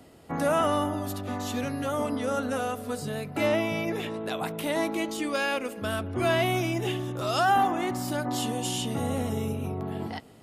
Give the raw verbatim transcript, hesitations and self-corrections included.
Should've known your love was a game. Now I can't get you out of my brain. Oh, it's such a shame.